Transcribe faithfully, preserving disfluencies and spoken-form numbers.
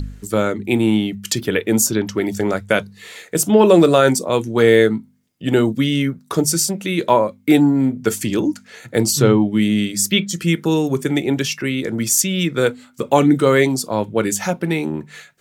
um, any particular incident or anything like that. It's more along the lines of where, you know, we consistently are in the field. And so mm. we speak to people within the industry and we see the, the ongoings of what is happening.